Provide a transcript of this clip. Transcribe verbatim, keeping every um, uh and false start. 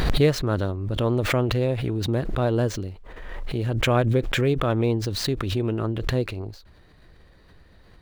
Yes, madame, but on the frontier he was met by Leslie. He had tried victory by means of superhuman undertakings.